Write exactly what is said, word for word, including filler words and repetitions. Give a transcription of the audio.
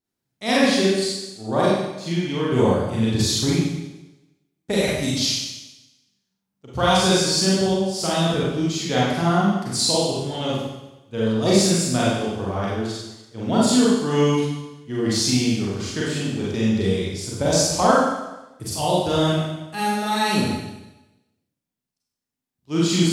and it ships right to your door in a discreet package. The process is simple. Sign up at blue chew dot com, consult with one of their licensed medical providers, and once you're approved, you'll receive your prescription within days. The best part? It's all done online. Blue Chew's